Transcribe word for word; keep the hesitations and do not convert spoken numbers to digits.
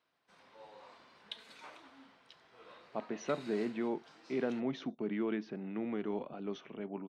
A pesar de ello, eran muy superiores en número a los revolucionarios.